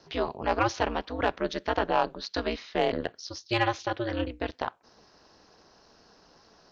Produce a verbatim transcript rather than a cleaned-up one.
esempio, una grossa armatura progettata da Gustave Eiffel sostiene la Statua della Libertà.